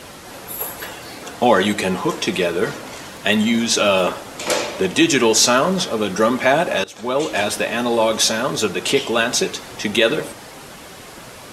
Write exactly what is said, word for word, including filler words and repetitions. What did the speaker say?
Or you can hook together and use uh, the digital sounds of a drum pad as well as the analog sounds of the kick lancet together.